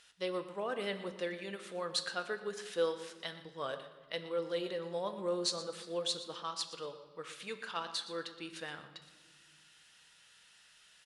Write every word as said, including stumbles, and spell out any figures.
They were brought in with their uniforms covered with filth and blood, and were laid in long rows on the floors of the hospital, where few cots were to be found.